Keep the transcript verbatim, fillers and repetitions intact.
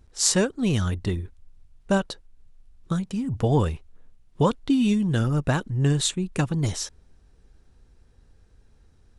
Certainly I do. But, my dear boy, what do you know about nursery governess?